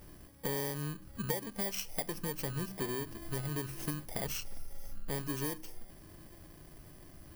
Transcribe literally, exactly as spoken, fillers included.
Ähm, Battle Pass habe ich mir jetzt noch nicht geholt. Wir haben den Free Pass. Und ihr seht,